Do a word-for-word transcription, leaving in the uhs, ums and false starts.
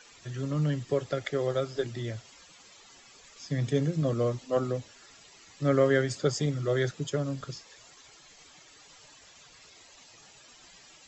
Ayuno no importa qué horas del día. ¿Sí me entiendes? No lo, no lo, no lo había visto así, no lo había escuchado nunca.